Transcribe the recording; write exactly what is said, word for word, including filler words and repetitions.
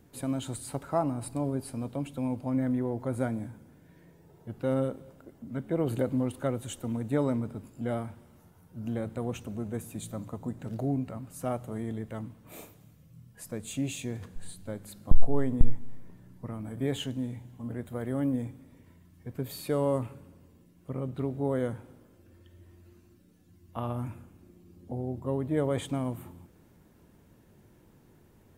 Вся наша садхана основывается на том, что мы выполняем его указания. Это, на первый взгляд, может кажется, что мы делаем это для, для того, чтобы достичь там какой-то гун, там, саттва, или там стать чище, стать спокойнее, уравновешеннее, умиротвореннее. Это все про другое. А у Гаудия Вайшнавов